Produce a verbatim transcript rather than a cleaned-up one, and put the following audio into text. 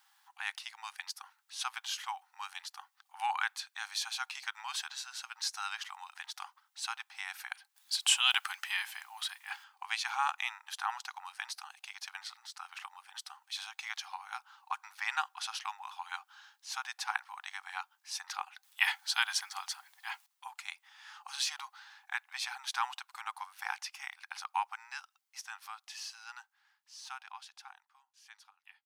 Når jeg kigger mod venstre, så vil det slå mod venstre. Hvor at, ja, hvis jeg så kigger den modsatte side, så vil den stadigvæk slå mod venstre. Så er det perifært. Så tyder det på en perifær årsag, ja. Og hvis jeg har en Nostradamus, der går mod venstre, jeg kigger til venstre, den stadigvæk slår mod venstre. Hvis jeg så kigger til højre, og den vender og så slår mod højre, så er det et tegn på, at det kan være centralt. Ja, så er det et centralt tegn, ja. Okay. Og så siger du, at hvis jeg har en Nostradamus, der begynder at gå vertikalt, altså op og ned, i stedet for til siderne, så er det også et tegn på centralt, ja.